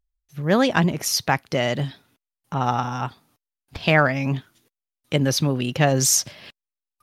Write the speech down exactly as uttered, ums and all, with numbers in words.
really unexpected uh, pairing in this movie, because